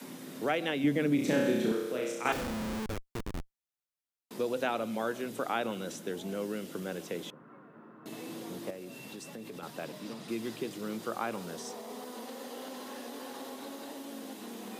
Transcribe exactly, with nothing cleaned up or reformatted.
Right now, you're going to be tempted to replace idleness. But without a margin for idleness, there's no room for meditation. Okay? Just think about that. If you don't give your kids room for idleness,